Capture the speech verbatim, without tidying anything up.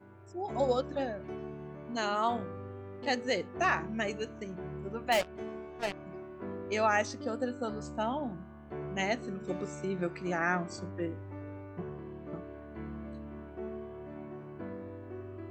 Sua outra. Não. Quer dizer, tá, mas assim, tudo bem. Eu acho que outra solução, né, se não for possível criar um super